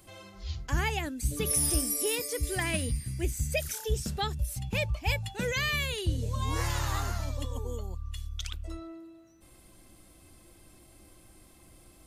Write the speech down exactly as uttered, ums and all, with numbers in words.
I am sixty, here to play, with sixty spots. Hip, hip, hooray! Wow!